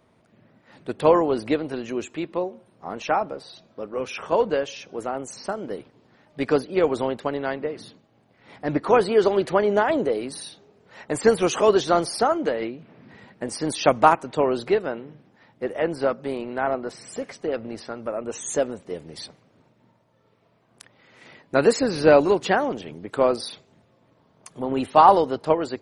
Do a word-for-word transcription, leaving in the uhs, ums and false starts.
The Torah was given to the Jewish people on Shabbos, but Rosh Chodesh was on Sunday, because Iyar was only twenty-nine days. And because Iyar is only twenty-nine days, and since Rosh Chodesh is on Sunday, and since Shabbat the Torah is given, it ends up being not on the sixth day of Nisan, but on the seventh day of Nisan. Now this is a little challenging, because when we follow the Torah's